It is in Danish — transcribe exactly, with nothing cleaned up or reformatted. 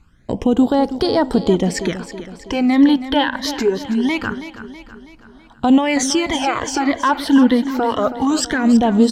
og på at du reagerer på det, der sker. Det er nemlig der, styrken ligger. Og når jeg siger det her, så er det absolut ikke for at udskamme dig, hvis